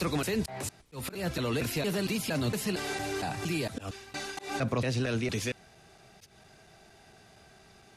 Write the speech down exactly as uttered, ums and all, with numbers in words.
Como ofrece la alergia del día no te la día la procesa el día